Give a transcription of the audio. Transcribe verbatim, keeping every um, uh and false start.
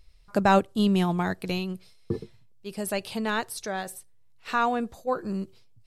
about email marketing because I cannot stress how important